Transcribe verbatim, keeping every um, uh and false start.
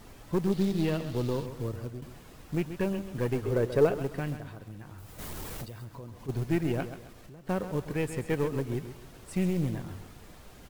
ᱦᱩᱫᱦᱩᱫᱤ ᱨᱮᱭᱟᱜ ᱵᱚᱞᱚ ᱦᱚᱨ ᱦᱟᱹᱵᱤᱡ ᱢᱤᱫᱴᱟᱝ ᱜᱟᱹᱰᱤ ᱜᱷᱚᱲᱟ ᱪᱟᱞᱟᱜ ᱞᱮᱠᱟᱱ ᱰᱟᱦᱟᱨ ᱢᱮᱱᱟᱜᱼᱟ, ᱡᱟᱦᱟᱸ ᱠᱷᱚᱱ ᱦᱩᱫᱦᱩᱫᱤ ᱨᱮᱭᱟᱜ ᱞᱟᱛᱟᱨ ᱚᱛ ᱨᱮ ᱥᱮᱴᱮᱨᱚᱜ ᱞᱟᱹᱜᱤᱫ ᱥᱤᱲᱤ ᱢᱮᱱᱟᱜᱼᱟ᱾